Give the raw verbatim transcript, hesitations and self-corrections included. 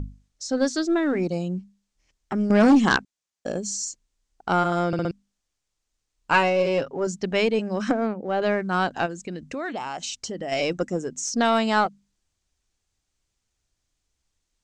So this is my reading. I'm really happy with this. Um, I was debating whether or not I was going to DoorDash today because it's snowing out.